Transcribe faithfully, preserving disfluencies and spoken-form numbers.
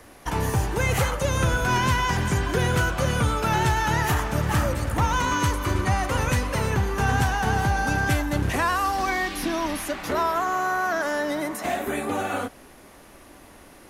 Supplant every world.